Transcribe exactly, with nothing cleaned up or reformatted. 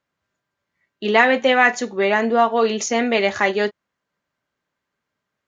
Hilabete batzuk beranduago hil zen bere jaioterrian.